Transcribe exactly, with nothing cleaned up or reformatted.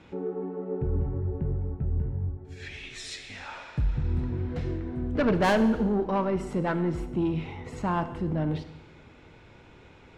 Dobar dan u ovaj sedamnaesti sat današnji.